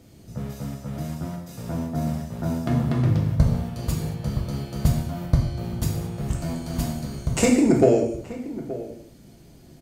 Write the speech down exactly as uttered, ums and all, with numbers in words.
Keeping the ball, keeping the ball.